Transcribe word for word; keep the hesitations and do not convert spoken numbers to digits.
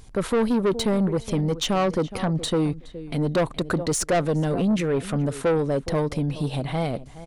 Before he returned with him, the child had come to, and the doctor could discover no injury from the fall they told him he had had.